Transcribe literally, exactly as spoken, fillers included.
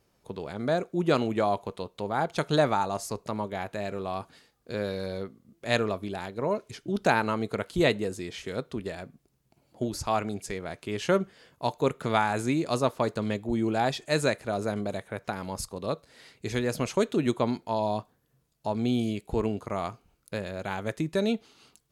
ember ugyanúgy alkotott tovább, csak leválasztotta magát erről a, ö, erről a világról, és utána, amikor a kiegyezés jött, ugye húsz-harminc évvel később, akkor kvázi az a fajta megújulás ezekre az emberekre támaszkodott, és hogy ezt most hogy tudjuk a, a, a mi korunkra ö, rávetíteni,